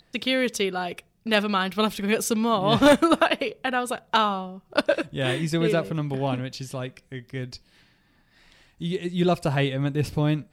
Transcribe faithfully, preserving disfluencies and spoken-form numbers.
security, like, never mind, we'll have to go get some more. Yeah. Like, and I was like, oh. Yeah, he's always really? Up for number one, which is like a good... You, you love to hate him at this point.